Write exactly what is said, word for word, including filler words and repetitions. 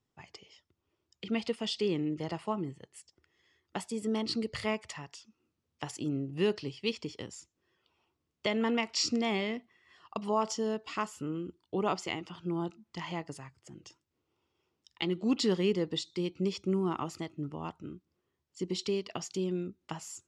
weite ich. Ich möchte verstehen, wer da vor mir sitzt, was diese Menschen geprägt hat, was ihnen wirklich wichtig ist. Denn man merkt schnell, ob Worte passen oder ob sie einfach nur dahergesagt sind. Eine gute Rede besteht nicht nur aus netten Worten. Sie besteht aus dem, was